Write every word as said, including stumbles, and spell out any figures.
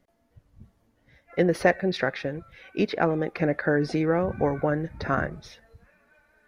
In the set construction, each element can occur zero or one times.